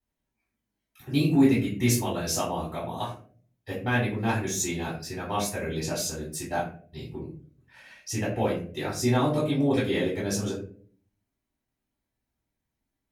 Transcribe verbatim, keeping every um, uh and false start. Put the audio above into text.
Niin kuitenkin tismalleen samaa kamaa. Et mä en niin kuin nähnyt siinä, siinä Mastery-lisässä nyt sitä, niin kuin, sitä pointtia. Siinä on toki muutakin, eli ne semmoiset